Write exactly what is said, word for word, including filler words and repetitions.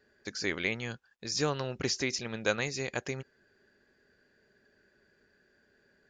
к заявлению, сделанному представителем Индонезии от имени